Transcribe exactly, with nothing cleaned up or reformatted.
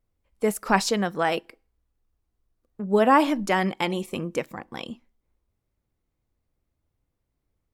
this question of like, would I have done anything differently?